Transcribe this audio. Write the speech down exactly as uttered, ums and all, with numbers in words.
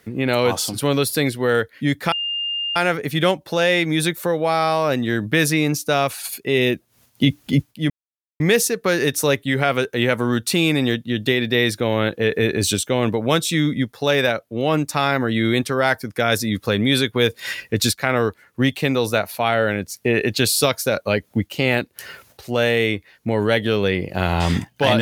You know, awesome. it's, it's one of those things where you kind of, if you don't play music for a while and you're busy and stuff, it you you, you miss it, but it's like you have a you have a routine and your your day to day is going it, it's just going. But once you you play that one time or you interact with guys that you've played music with, it just kind of rekindles that fire, and it's it, it just sucks that like we can't play more regularly. Um, but